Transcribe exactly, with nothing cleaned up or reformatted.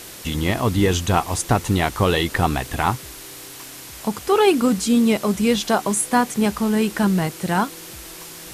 godzinie odjeżdża ostatnia kolejka metra? O której godzinie odjeżdża ostatnia kolejka metra?